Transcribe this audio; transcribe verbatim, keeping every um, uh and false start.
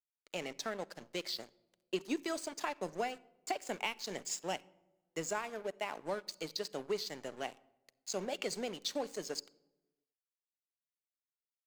and internal conviction. If you feel some type of way, take some action and slay. Desire without works is just a wish and delay. So make as many choices as